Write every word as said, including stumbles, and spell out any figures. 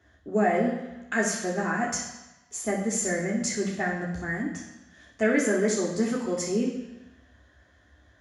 "Well, as for that," said the servant who had found the plant, "there is a little difficulty.